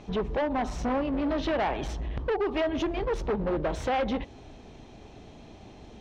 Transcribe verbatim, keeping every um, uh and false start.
de formação em Minas Gerais. O governo de Minas, por meio da sede,